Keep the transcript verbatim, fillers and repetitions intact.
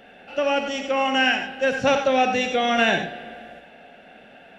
सत्यवादी कौन है ते सत्यवादी कौन है?